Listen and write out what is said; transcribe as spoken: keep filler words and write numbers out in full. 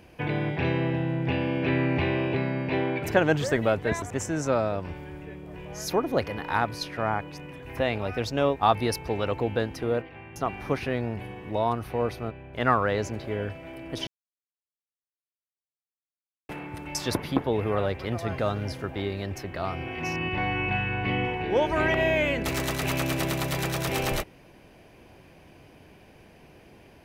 What's kind of interesting about this is this is um, sort of like an abstract thing. Like there's no obvious political bent to it. It's not pushing law enforcement. N R A isn't here. It's just, it's just people who are like into guns for being into guns. Wolverine!